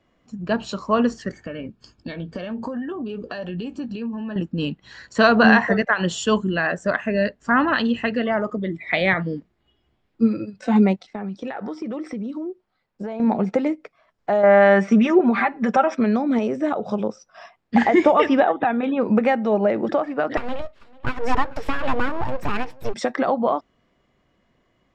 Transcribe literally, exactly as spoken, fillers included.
تتجابش خالص في الكلام. يعني الكلام كله بيبقى ريليتد ليهم هما الاتنين، سواء بقى بالظبط. حاجات عن الشغل، سواء حاجة فاهمة، أي حاجة ليها علاقة بالحياة عموما. م- فهماكي فهماكي. لا بصي، دول سيبيهم زي ما قلت لك. آه سيبيهم، وحد طرف منهم هيزهق وخلاص. آه، تقفي بقى وتعملي بجد والله، وتقفي بقى وتعملي رد فعل معاهم، انت عرفتي بشكل او باخر